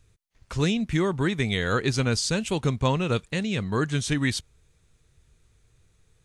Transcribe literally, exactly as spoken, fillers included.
Clean, pure breathing air is an essential component of any emergency response.